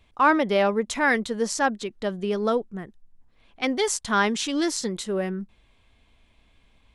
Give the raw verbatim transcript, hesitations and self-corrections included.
Armadale returned to the subject of the elopement, and this time she listened to him.